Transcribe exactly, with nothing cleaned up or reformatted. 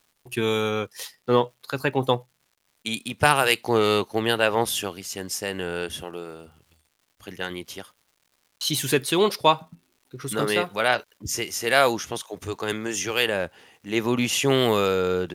Donc heu, non, non, très, très content. Il il part avec, heu, combien d'avance sur Christiansen, heu, sur le après le dernier tir? six ou sept secondes, je crois, quelque chose Non, comme mais ça. voilà, c'est c'est là où je pense qu'on peut quand même mesurer la l'évolution, heu, de